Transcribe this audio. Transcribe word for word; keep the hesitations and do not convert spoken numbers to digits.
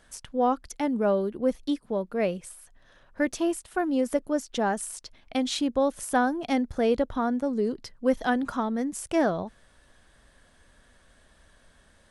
walked and rode with equal grace. Her taste for music was just, and she both sung and played upon the lute with uncommon skill.